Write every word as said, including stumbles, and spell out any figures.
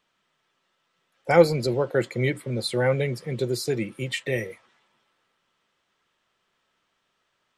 Thousands of workers commute from the surroundings into the city each day.